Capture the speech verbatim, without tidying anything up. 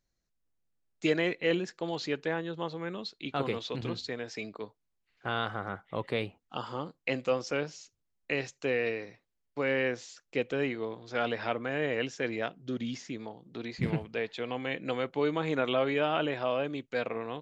Tiene, él es como siete años más o menos y con Ok. nosotros Ujú. tiene cinco. Ajá, ajá, ok. Ajá. Entonces, este, pues, ¿qué te digo? O sea, alejarme de él sería durísimo, durísimo. De hecho, no me, no me puedo imaginar la vida alejada de mi perro, ¿no?